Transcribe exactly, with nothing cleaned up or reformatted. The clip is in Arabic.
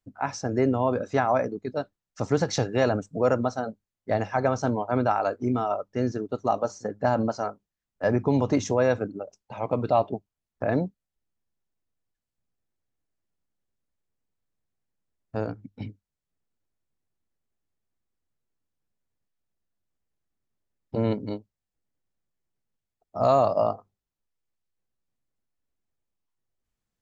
احسن ليه ان هو بيبقى فيه عوائد وكده، ففلوسك شغاله مش مجرد مثلا يعني حاجه مثلا معتمده على القيمه بتنزل وتطلع بس زي الذهب مثلا. آه، بيكون بطيء شويه في التحركات بتاعته. فاهم؟ آه، م- م. اه اه